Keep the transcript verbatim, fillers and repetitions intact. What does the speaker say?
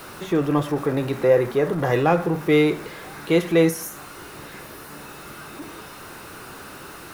योजना शुरू करने की तैयारी किया तो ढाई लाख रुपए कैशलेस